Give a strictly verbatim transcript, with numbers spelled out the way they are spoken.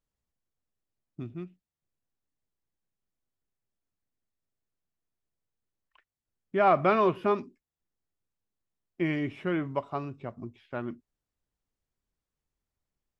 Hı hı. Ya ben olsam e, şöyle bir bakanlık yapmak isterdim.